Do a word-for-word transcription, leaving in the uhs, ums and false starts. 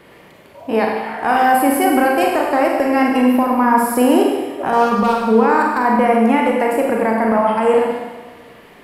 Ya, uh, Sisil berarti terkait dengan informasi uh, bahwa adanya deteksi pergerakan bawah air